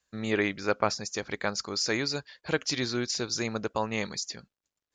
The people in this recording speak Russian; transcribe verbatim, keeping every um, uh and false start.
Мира и безопасности Африканского союза характеризуются взаимодополняемостью.